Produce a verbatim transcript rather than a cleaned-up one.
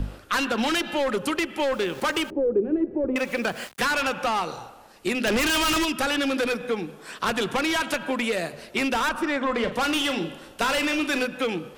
அந்த முனைப்போடு, துடிப்போடு, படிப்போடு, நினைப்போடு இருக்கின்ற காரணத்தால் இந்த நிறுவனமும் தலை நிமிர்ந்து நிற்கும். அதில் பணியாற்றக்கூடிய இந்த ஆசிரியர்களுடைய பணியும் தலை நிமிர்ந்து நிற்கும்.